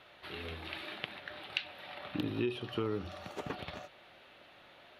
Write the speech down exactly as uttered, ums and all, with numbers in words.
Здесь вот тоже